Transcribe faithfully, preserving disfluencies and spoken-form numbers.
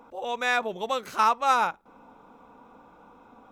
พ่อแม่ผมเขาบังคับอ่ะ